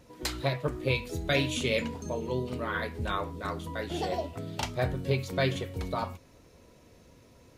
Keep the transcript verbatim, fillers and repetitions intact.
Peppa Pig spaceship balloon ride. No, no spaceship. Peppa Pig spaceship. Stop.